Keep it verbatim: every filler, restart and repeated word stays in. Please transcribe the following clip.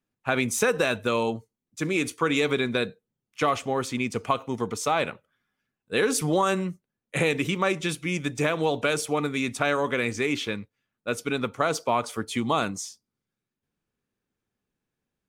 Having said that, though, to me, it's pretty evident that Josh Morrissey needs a puck mover beside him. There's one, and he might just be the damn well best one in the entire organization that's been in the press box for two months.